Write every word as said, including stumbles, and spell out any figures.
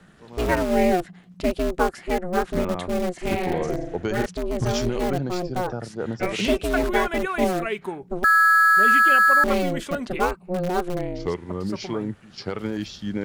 He had a way of taking Buck's head roughly between his hands, resting his own head upon Buck's, and shaking him back and forth. To Buck were lovely.